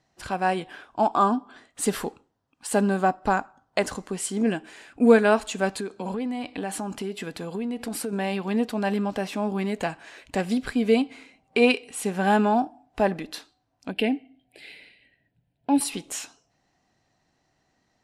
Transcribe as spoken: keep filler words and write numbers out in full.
travail en un, c'est faux. Ça ne va pas être possible, ou alors tu vas te ruiner la santé, tu vas te ruiner ton sommeil, ruiner ton alimentation, ruiner ta, ta vie privée, et c'est vraiment pas le but, ok ? Ensuite,